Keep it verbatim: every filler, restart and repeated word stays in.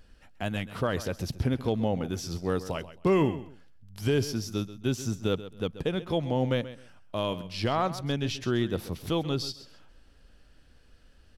And then Christ, at this pinnacle moment, this is where it's like, boom, this is the this is the, the pinnacle moment of John's ministry, the fulfillment